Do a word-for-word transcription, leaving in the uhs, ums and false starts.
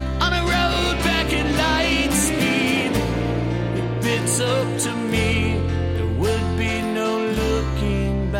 On a road back at light speed, if it's up to me, there would be no looking back.